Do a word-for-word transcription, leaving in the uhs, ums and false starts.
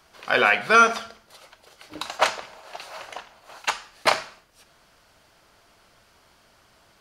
I like that.